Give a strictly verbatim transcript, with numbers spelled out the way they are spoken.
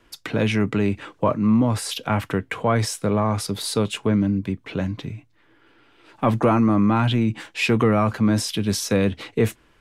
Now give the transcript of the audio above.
pleasurably what must, after twice the loss of such women, be plenty. Of Grandma Mattie, sugar alchemist, it is said, if